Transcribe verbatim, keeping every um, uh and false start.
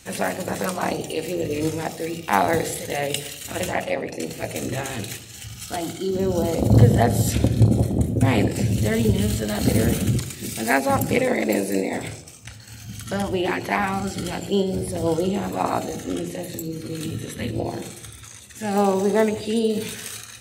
I'm sorry, because I feel like if he would give me my three hours today, I would have got everything fucking done. Like, even with, because that's, right, thirty minutes of that bitter. Like, that's how bitter it is in there. But we got towels, we got things, so we have all the necessities we need to stay warm. So we're going to keep